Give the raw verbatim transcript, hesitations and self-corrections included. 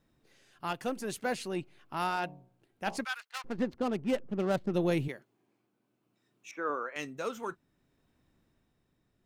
Uh, Clemson especially, uh, that's about as tough as it's going to get for the rest of the way here. Sure, and those were